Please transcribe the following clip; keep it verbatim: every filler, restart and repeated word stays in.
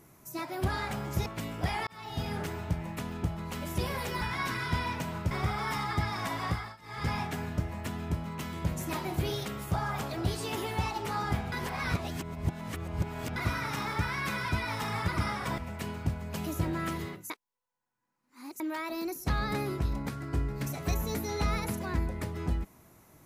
Snapping one, two, where are you? You're stealing my eye. Snapping three, four, don't need you here anymore. I'm right. Cause I'm a, I'm writing a song.